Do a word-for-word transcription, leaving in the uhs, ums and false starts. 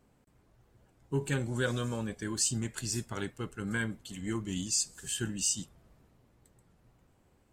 Aucun gouvernement n'était aussi méprisé par les peuples mêmes qui lui obéissent que celui-ci.